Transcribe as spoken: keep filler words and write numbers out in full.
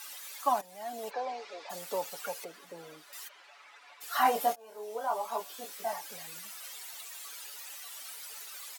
ก่อนหน้านี้ก็เลยทำตัวปกติดีใครจะไปรู้ล่ะว่าเขาคิดแบบนั้น